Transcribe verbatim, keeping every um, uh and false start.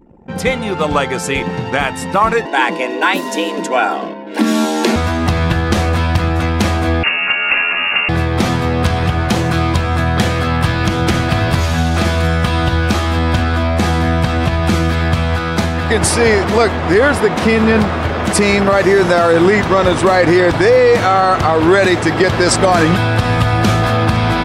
Continue the legacy that started back in nineteen twelve. You can see, look, here's the Kenyon team right here, and our elite runners right here. They are, are ready to get this going.